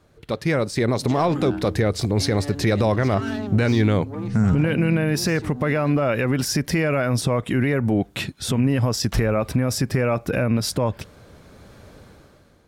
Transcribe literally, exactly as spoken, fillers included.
uppdaterad senast. De har alltid uppdaterats de senaste tre dagarna. Then you know. Mm. Men nu, nu när ni säger propaganda, jag vill citera en sak ur er bok som ni har citerat. Ni har citerat en stat